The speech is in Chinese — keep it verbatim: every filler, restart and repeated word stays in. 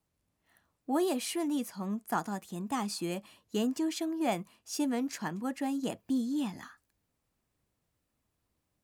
我也顺利从早稻田大学研究生院新闻传播专业毕业了。